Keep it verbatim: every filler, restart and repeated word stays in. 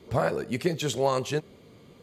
pilot. You can't just launch in.